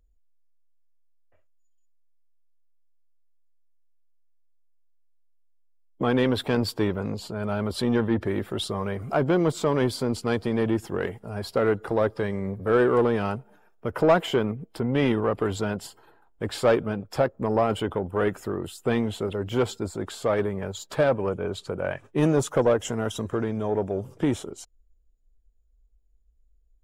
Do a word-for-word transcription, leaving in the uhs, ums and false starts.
My name is Ken Stevens, and I'm a Senior V P for Sony. I've been with Sony since nineteen eighty-three. I started collecting very early on. The collection, to me, represents excitement, technological breakthroughs, things that are just as exciting as tablet is today. In this collection are some pretty notable pieces.